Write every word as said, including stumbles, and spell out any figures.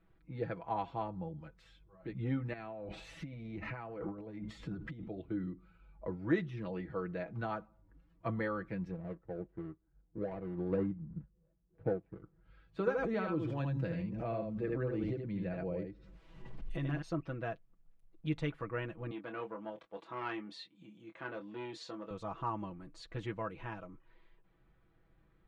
you have aha moments. Right. That you now see how it relates to the people who originally heard that, not Americans in our culture, water-laden culture. So that, that, that was one thing um, that really hit me that way. And that's something that you take for granted when you've been over multiple times. You, you kind of lose some of those aha moments because you've already had them.